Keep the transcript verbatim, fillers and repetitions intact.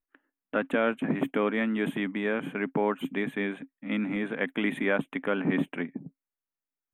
The church historian Eusebius reports this in his Ecclesiastical History.